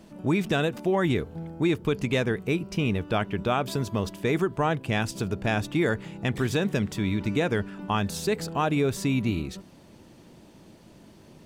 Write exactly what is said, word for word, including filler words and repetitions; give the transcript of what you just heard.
We've done it for you. We have put together eighteen of Doctor Dobson's most favorite broadcasts of the past year and present them to you together on six audio C Ds.